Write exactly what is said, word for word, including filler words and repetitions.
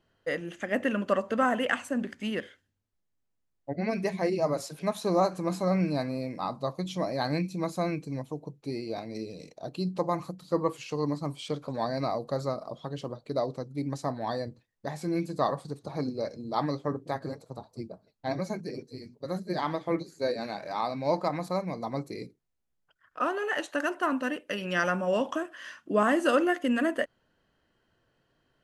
الحاجات اللي مترتبة عليه احسن بكتير. عموما دي حقيقة، بس في نفس الوقت مثلا يعني ما اعتقدش يعني انت مثلا انت المفروض كنت يعني اكيد طبعا خدت خبرة في الشغل مثلا في شركة معينة او كذا او حاجة شبه كده او تدريب مثلا معين، بحيث ان انت تعرفي تفتحي ال- العمل الحر بتاعك اللي انت فتحتيه ده. يعني مثلا انت انت بدأت عمل حر ازاي؟ يعني على مواقع مثلا ولا عملت ايه؟ اه لا لا، اشتغلت عن طريق يعني على مواقع. وعايزة اقول لك ان انا